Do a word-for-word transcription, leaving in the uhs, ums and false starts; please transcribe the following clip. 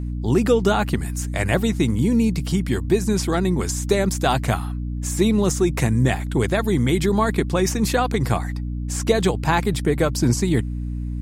legal documents, and everything you need to keep your business running with Stamps dot com. Seamlessly connect with every major marketplace and shopping cart. Schedule package pickups and see your